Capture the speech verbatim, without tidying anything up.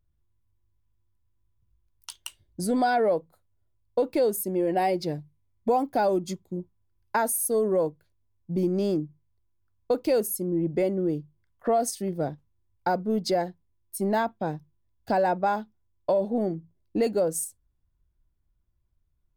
Zuma Rock, Oke Osimiri Niger, Bunker Ojukwu, Aso Rock, Benin, Oke Osimiri Benue, Cross River, Abuja, Tinapa, Calabar, Ohum, Lagos.